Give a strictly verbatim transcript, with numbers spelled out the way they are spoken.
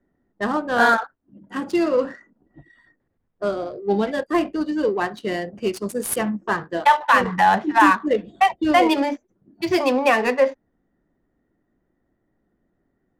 然后呢，他就呃，我们的态度就是完全可以说是相反的，相反的是吧？对，那那你们就是你们两个的